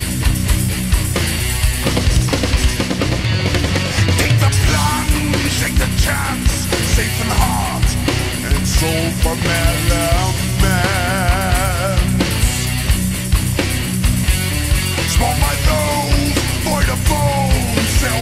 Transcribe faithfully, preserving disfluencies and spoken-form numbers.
Take the plunge, take the chance, safe and hard, and soul from elements. Small my nose, void of bones.